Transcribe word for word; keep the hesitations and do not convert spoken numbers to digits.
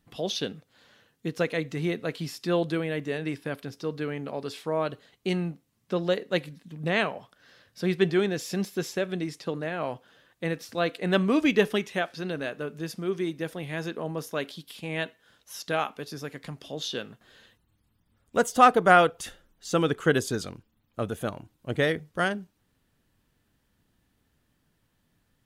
compulsion. It's like I he, like he's still doing identity theft and still doing all this fraud in the like now. So he's been doing this since the seventies till now. And it's like, and the movie definitely taps into that. The, this movie definitely has it almost like he can't stop. It's just like a compulsion. Let's talk about some of the criticism of the film. Okay, Brian?